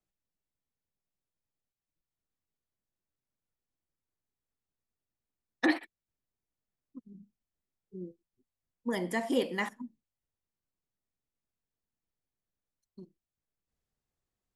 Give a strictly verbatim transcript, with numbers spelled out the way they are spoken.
อืมเหมือนจะเข็ดนะคะ